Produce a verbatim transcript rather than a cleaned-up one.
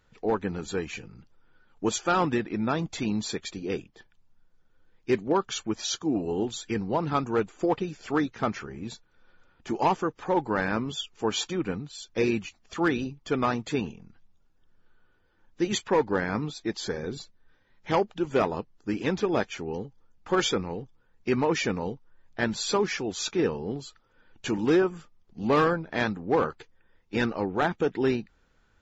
organization was founded in nineteen sixty-eight. It works with schools in one hundred forty-three countries to offer programs for students aged three to nineteen. These programs, it says, help develop the intellectual, personal, emotional, and social skills to live, learn, and work in a rapidly